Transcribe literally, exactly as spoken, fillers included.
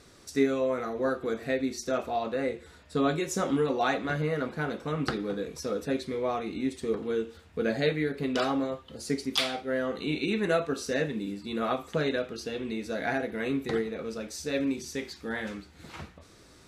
steel and I work with heavy stuff all day. So I get something real light in my hand, I'm kind of clumsy with it. So it takes me a while to get used to it. With with a heavier kendama, a sixty-five ground, e even upper seventies. You know, I've played upper seventies. Like I had a grain theory that was like seventy-six grams.